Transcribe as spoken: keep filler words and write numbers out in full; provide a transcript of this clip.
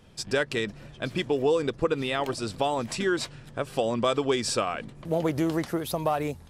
decade, and people willing to put in the hours as volunteers have fallen by the wayside. When we do recruit somebody,